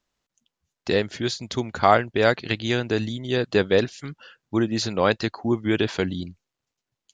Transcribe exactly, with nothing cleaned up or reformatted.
Der im Fürstentum Calenberg regierenden Linie der Welfen wurde diese neunte Kurwürde verliehen.